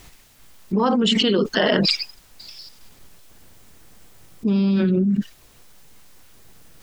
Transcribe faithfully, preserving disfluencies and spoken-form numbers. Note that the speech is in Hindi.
बहुत मुश्किल होता है। हम्म।